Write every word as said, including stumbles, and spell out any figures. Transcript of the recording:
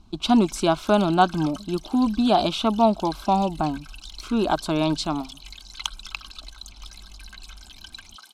etwa no ti afra no nadmo yekuo bi a ehwe bonkrofo ho ban free atorencham